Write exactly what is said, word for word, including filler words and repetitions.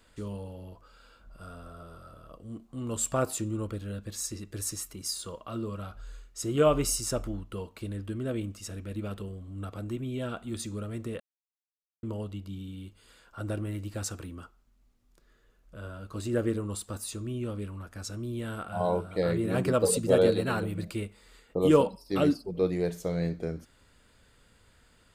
uh, un, uno spazio ognuno per, per, se, per se stesso. Allora, se io avessi saputo che nel duemilaventi sarebbe arrivato una pandemia, io sicuramente modi di andarmene di casa prima, uh, così da avere uno spazio mio, avere una casa mia, uh, ah, ok, avere anche la possibilità di allenarmi, perché io al... vissuto diversamente.